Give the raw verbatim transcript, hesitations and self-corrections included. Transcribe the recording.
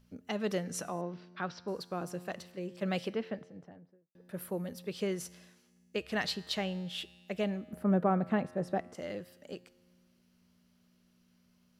evidence of how sports bars effectively can make a difference in terms of performance, because it can actually change, again, from a biomechanics perspective, it